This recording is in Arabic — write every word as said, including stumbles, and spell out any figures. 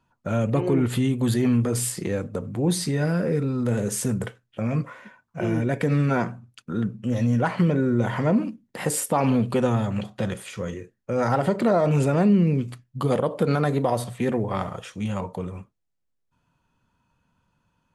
أه باكل امم. فيه جزئين بس، يا الدبوس يا الصدر، تمام. أه امم. لكن آه، يعني لحم الحمام تحس طعمه كده مختلف شوية. أه على فكرة أنا زمان جربت إن أنا أجيب عصافير وأشويها وأكلها.